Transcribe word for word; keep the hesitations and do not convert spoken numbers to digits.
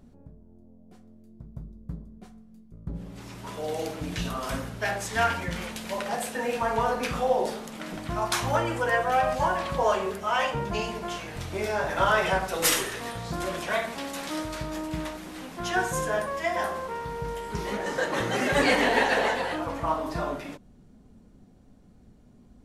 Call me John. That's not your name. Well, that's the name I want to be called. I'll call you whatever I want to call you. I named you. Yeah, and I have to live with it. You want a drink? Just sit down. I have a problem telling people.